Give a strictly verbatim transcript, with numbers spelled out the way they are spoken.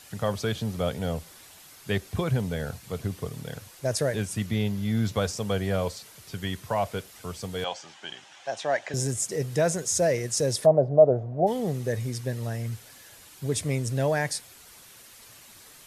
conversations about, you know, they put him there, but who put him there? That's right. Is he being used by somebody else to be prophet for somebody else's being? That's right, because it's it doesn't say. It says from his mother's womb that he's been lame, which means no acts.